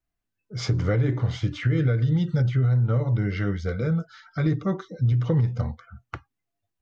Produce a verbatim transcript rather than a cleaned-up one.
Cette vallée constituait la limite naturelle nord de Jérusalem à l'époque du Premier Temple.